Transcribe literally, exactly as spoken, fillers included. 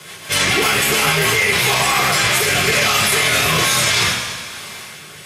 What is love you need for?